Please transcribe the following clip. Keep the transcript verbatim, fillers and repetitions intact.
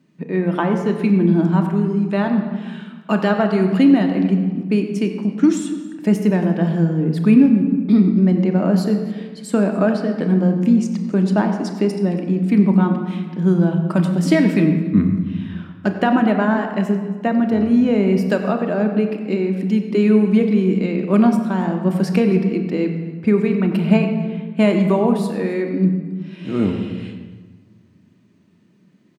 øh, rejse, filmen havde haft ude i verden. Og der var det jo primært L G B T Q plus festivaler, der havde screenet den. Men det var også, så så jeg også, at den har været vist på en schweizisk festival i et filmprogram, der hedder Kontroversielle Film. Mm. Og der måtte jeg bare, altså der måtte jeg lige øh, stoppe op et øjeblik, øh, fordi det jo virkelig øh, understreger, hvor forskelligt et øh, P O V man kan have her i vores... Øh, jo, jo.